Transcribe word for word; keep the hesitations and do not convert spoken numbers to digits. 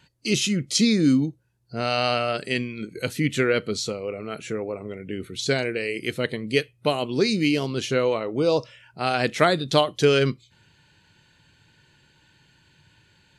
issue two uh, in a future episode. I'm not sure what I'm going to do for Saturday. If I can get Bob Levy on the show, I will. Uh, I tried to talk to him.